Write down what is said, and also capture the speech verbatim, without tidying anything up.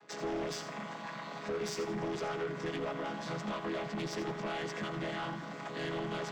Scores. thirty-seven Bulls, one hundred thirty-one runs. That's not reacting. Single players come down and almost